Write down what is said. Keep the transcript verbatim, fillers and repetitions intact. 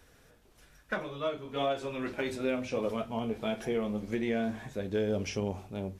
A couple of the local guys on the repeater there, I'm sure they won't mind if they appear on the video. If they do, I'm sure they'll